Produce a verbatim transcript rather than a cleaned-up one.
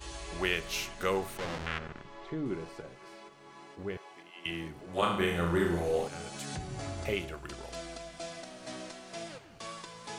which go from two to six, with the one being a reroll and the two a to reroll.